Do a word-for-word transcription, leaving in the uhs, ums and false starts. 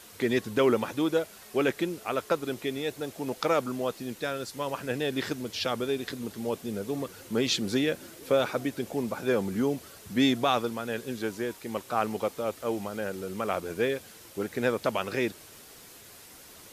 امكانيات الدوله محدوده، ولكن على قدر امكانياتنا نكونوا قراب للمواطنين نتاعنا، نسمعوا احنا هنا لخدمه الشعب هذا، لخدمه المواطنين هذوما ماهيش مزيه، فحبيت نكون بحذاهم اليوم ببعض معناها الانجازات كما القاعه المغطاه او معناها الملعب هذايا، ولكن هذا طبعا غير